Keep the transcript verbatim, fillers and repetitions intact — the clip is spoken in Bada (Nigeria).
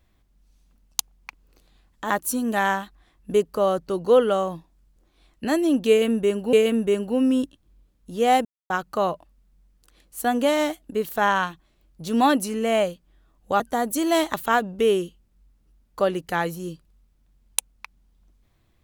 Atinga beko togolo naningem bengumi ye bako senge befa jumo dile wata dile afa be kolikawie.